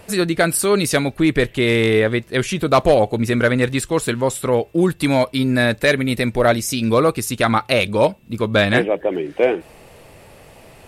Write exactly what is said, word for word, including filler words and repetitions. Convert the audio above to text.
di canzoni, siamo qui perché avete, è uscito da poco, mi sembra venerdì scorso, il vostro ultimo in termini temporali singolo che si chiama Ego, dico bene? Esattamente.